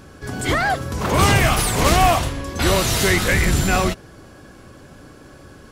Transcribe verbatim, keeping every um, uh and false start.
Your data is now